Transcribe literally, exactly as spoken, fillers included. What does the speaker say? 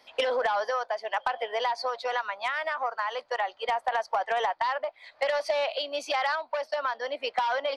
y los jurados de votación a partir de las ocho de la mañana, jornada electoral que irá hasta las cuatro de la tarde, pero se iniciará un puesto de mando unificado en el